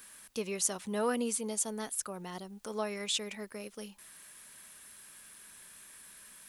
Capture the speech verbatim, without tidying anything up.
Give yourself no uneasiness on that score, madam, the lawyer assured her gravely.